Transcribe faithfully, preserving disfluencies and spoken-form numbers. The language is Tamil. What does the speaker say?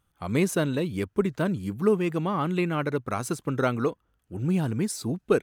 அமேசான்ல எப்படித்தான் இவ்ளோ வேகமா ஆன்லைன் ஆர்டர பிராசஸ் பண்றாங்களோ, உண்மையாலுமே சூப்பர்!